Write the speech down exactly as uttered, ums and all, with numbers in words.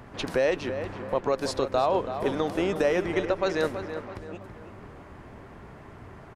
te pede uma prótese total, ele não tem ideia do que ele está fazendo.